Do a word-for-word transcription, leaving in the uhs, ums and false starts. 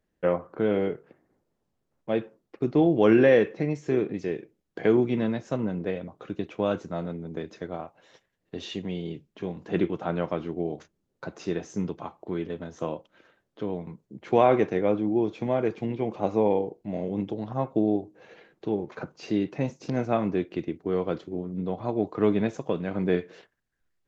맞아요. 그 와이프도 원래 테니스 이제 배우기는 했었는데 막 그렇게 좋아하진 않았는데 제가 열심히 좀 데리고 다녀가지고 같이 레슨도 받고 이러면서 좀 좋아하게 돼가지고 주말에 종종 가서 뭐 운동하고 또 같이 테니스 치는 사람들끼리 모여가지고 운동하고 그러긴 했었거든요. 근데